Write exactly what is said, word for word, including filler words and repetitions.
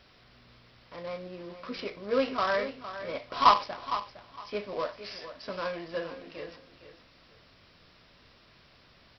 and then you push it really hard, and it pops out. See if it works. Sometimes it doesn't because